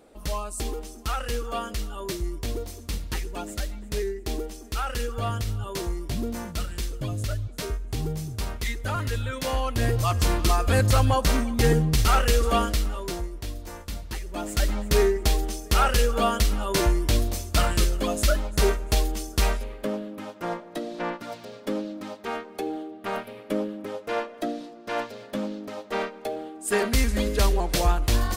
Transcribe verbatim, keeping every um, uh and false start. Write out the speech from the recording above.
Everyone away, I was away. Everyone away, I was away. It only one, but my better my food. Everyone away, I was away. Everyone away, I was away. Say me we jam one,